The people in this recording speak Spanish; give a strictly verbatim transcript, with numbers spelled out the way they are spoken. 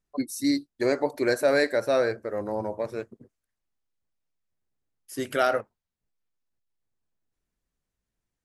Uy, sí, yo me postulé esa beca, ¿sabes? Pero no, no pasé. Sí, claro.